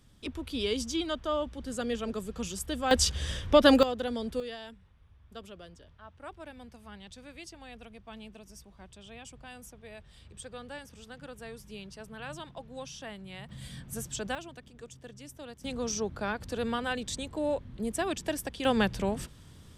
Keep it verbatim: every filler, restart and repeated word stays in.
I póki jeździ, no to póty zamierzam go wykorzystywać, potem go odremontuję. Dobrze będzie. A propos remontowania, czy wy wiecie, moje drogie panie i drodzy słuchacze, że ja szukając sobie i przeglądając różnego rodzaju zdjęcia, znalazłam ogłoszenie ze sprzedażą takiego czterdziestoletniego Żuka, który ma na liczniku niecałe czterysta kilometrów.